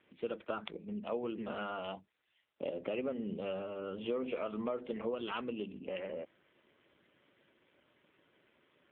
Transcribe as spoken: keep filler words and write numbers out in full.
السلسلة بتاعته من أول ما تقريبا جورج آر مارتن هو اللي عامل